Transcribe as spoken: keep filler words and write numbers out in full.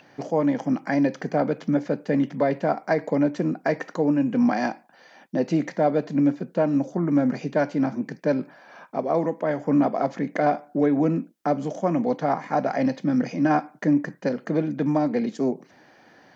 ዝኾነ ይኹን ዓይነት ክታበት መፈተኒት ባይታ ኣይኮነትን ኣይክትከውንን ድማ እያ ነቲ ክታበት ንምፍታን ንኩሉ መምርሒታት ኢና ክንክተል ኣብ ኣውሮጳ ይኹን ኣብ ኣፍሪቃ ወይ እውን ኣብ ዝኾነ ቦታ ሓደ ዓይነት መምርሒና ክንክተል ክብል ድማ ገሊጹ